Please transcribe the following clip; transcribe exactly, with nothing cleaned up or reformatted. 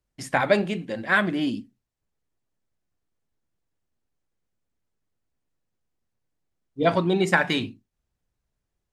استعبان جدا، اعمل ايه؟ بياخد مني ساعتين.